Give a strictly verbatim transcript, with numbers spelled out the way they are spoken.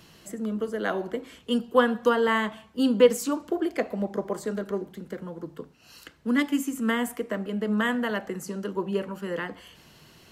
miembros de la O C D E en cuanto a la inversión pública como proporción del Producto Interno Bruto. Una crisis más que también demanda la atención del gobierno federal